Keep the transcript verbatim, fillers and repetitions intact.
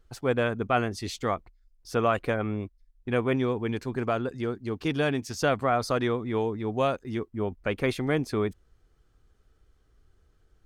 that's where the, the balance is struck. So like, um, you know, when you're when you're talking about your your kid learning to surf right outside your your your work your your vacation rental, it,